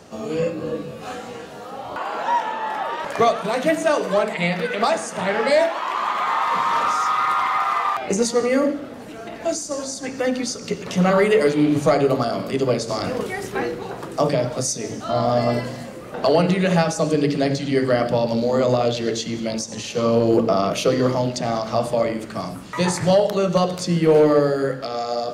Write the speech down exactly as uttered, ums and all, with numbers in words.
Bro, can I catch that one-handed? Am I Spider-Man? Is this from you? That's so sweet, thank you. So, can, can I read it, or is it before I do it on my own? Either way is fine. Okay, let's see. Um, I wanted you to have something to connect you to your grandpa, memorialize your achievements, and show uh, show your hometown how far you've come. This won't live up to your uh,